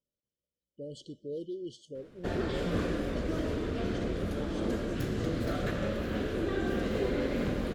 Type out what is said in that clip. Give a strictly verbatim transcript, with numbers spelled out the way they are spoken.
Das Gebäude ist zwar unbekannt,